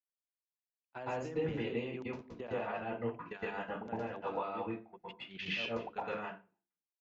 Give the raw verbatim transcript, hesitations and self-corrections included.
aze mbere yo kubyara no kujyana umwana wawe kumupimisha mu bwana